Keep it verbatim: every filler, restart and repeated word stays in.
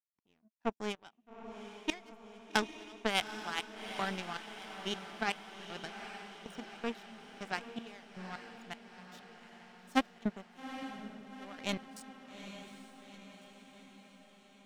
Hopefully it will. Here is a little bit like more nuanced. We try to deal with like the situation because I hear more of this message. Such empathy for industry.